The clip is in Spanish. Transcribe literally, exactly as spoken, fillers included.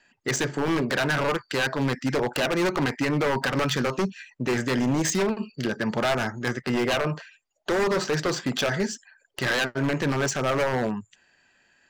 Ese fue un gran error que ha cometido o que ha venido cometiendo Carlo Ancelotti desde el inicio de la temporada, desde que llegaron todos estos fichajes que realmente no les ha dado